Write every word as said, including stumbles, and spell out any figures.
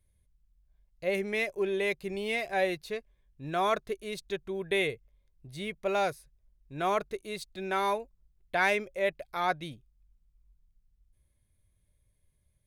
एहिमे उल्लेखनीय अछि नॉर्थ ईस्ट टुडे, जी प्लस, नॉर्थ ईस्ट नाउ, टाइम एट आदि।